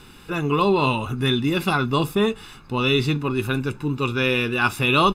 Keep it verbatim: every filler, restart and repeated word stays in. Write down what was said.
En globo del diez al doce podéis ir por diferentes puntos de, de Azeroth